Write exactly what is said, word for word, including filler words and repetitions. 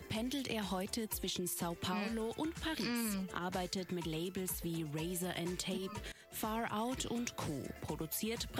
pendelt er heute zwischen Sao Paulo und Paris, mm. arbeitet mit Labels wie Razor and Tape, Far Out und Co., produziert